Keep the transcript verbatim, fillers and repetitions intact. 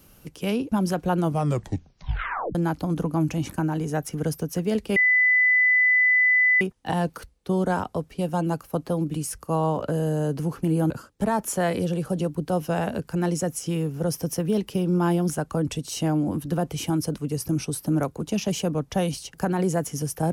Wielkiej. Mam zaplanowane na tą drugą część kanalizacji w Roztoce Wielkiej, która opiewa na kwotę blisko y, dwóch milionów. Prace, jeżeli chodzi o budowę kanalizacji w Roztoce Wielkiej, mają zakończyć się w dwa tysiące dwudziestym szóstym roku. Cieszę się, bo część kanalizacji została